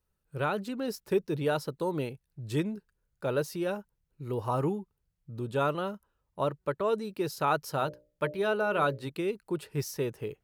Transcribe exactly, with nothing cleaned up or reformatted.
राज्य में स्थित रियासतों में जींद, कलसिया, लोहारू, दुजाना और पटौदी के साथ साथ पटियाला राज्य के कुछ हिस्से थे।